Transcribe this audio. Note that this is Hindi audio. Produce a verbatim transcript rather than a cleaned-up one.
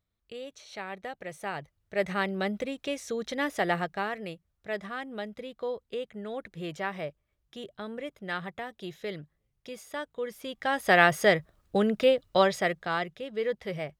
एच शारदा प्रसाद, प्रधानमंत्री के सूचना सलाहकार ने, प्रधानमंत्री को एक नोट भेजा है, कि अमृत नाहटा की फ़िल्म, किस्सा कुर्सी का सरासर, उनके और सरकार के विरुद्ध है.